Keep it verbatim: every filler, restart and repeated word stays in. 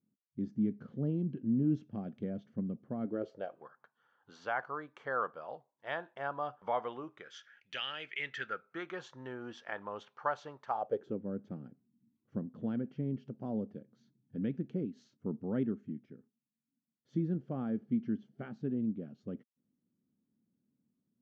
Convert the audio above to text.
is the acclaimed news podcast from the Progress Network. Zachary Karabell and Emma Varvaloucas dive into the biggest news and most pressing topics of our time, from climate change to politics, and make the case for a brighter future. Season five features fascinating guests like